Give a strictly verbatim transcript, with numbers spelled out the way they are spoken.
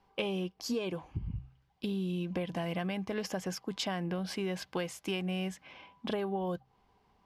eh, quiero, y verdaderamente lo estás escuchando, si después tienes rebote